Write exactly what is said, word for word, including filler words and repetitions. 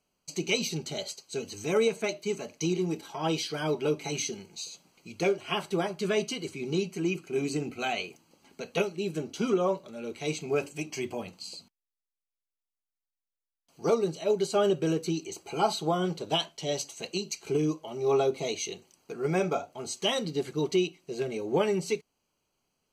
investigation test, so it's very effective at dealing with high shroud locations. You don't have to activate it if you need to leave clues in play, but don't leave them too long on a location worth victory points. Roland's Elder Sign ability is plus one to that test for each clue on your location. But remember, on standard difficulty, there's only a one in six